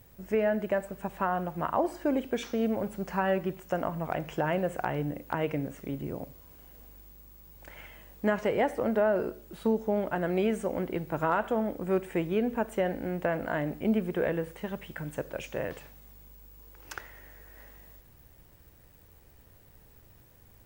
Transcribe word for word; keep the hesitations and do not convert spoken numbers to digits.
werden die ganzen Verfahren nochmal ausführlich beschrieben und zum Teil gibt es dann auch noch ein kleines eigenes Video. Nach der Erstuntersuchung, Anamnese und eben Beratung wird für jeden Patienten dann ein individuelles Therapiekonzept erstellt.